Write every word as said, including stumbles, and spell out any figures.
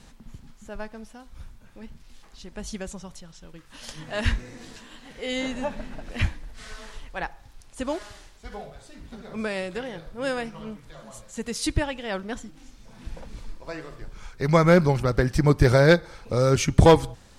Ça va comme ça ? Oui. Je ne sais pas s'il va s'en sortir, c'est horrible. Euh, et voilà. C'est bon ? C'est bon, merci. Mais de rien. Ouais, ouais. C'était super agréable, merci. On va y revenir. Et moi-même, donc, je m'appelle Timothée Ray, euh, je suis prof